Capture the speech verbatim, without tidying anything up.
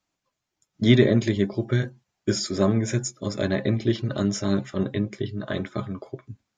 Jede endliche Gruppe ist zusammengesetzt aus einer endlichen Anzahl von endlichen einfachen Gruppen.